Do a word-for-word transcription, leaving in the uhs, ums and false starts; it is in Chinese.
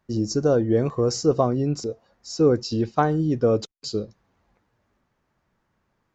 已知的原核释放因子涉及翻译的终止。